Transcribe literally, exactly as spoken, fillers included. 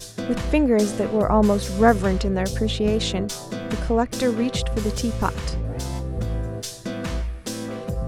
With fingers that were almost reverent in their appreciation, the collector reached for the teapot.